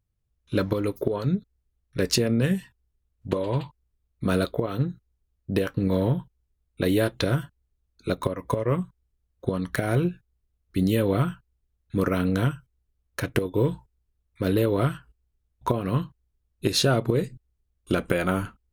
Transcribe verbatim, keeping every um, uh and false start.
labolo kwon, racene, boo, malakwang, dek ngor, layata, lakorokoro, kwon kal, pinyewa, muranga, katogo, malewa, okono, icabwe, lapena.